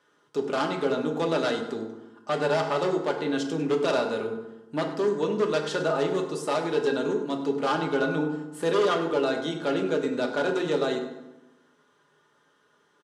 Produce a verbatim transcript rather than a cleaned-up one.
ಮತ್ತು ಪ್ರಾಣಿಗಳನ್ನು ಕೊಲ್ಲಲಾಯಿತು. ಅದರ ಹಲವು ಪಟ್ಟಿನಷ್ಟು ಮೃತರಾದರು ಮತ್ತು ಒಂದು ಲಕ್ಷದ ಐವತ್ತು ಸಾವಿರ ಜನರು ಮತ್ತು ಪ್ರಾಣಿಗಳನ್ನು ಸೆರೆಯಾಳುಗಳಾಗಿ ಕಳಿಂಗದಿಂದ ಕರೆದೊಯ್ಯಲಾಯಿತು.